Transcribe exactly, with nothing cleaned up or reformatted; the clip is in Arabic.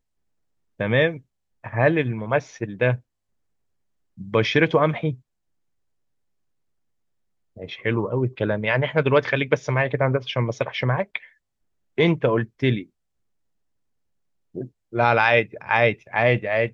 تمام. هل الممثل ده بشرته قمحي؟ ماشي، حلو قوي الكلام. يعني احنا دلوقتي خليك بس معايا كده هندسه عشان ما اسرحش معاك. انت قلت لي. لا لا، عادي عادي عادي عادي.